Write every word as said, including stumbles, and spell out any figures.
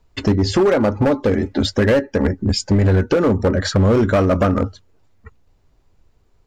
ühtegi suuremat motoüritust ega ettevõtmist, millele Tõnu poleks oma õlga alla pannud.